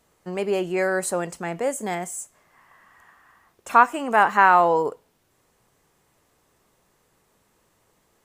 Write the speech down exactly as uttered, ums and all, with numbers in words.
maybe a year or so into my business, talking about how